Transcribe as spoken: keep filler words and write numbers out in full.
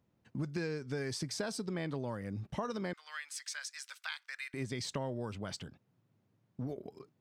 With the, the success of The Mandalorian, part of The Mandalorian's success is the fact that it is a Star Wars Western.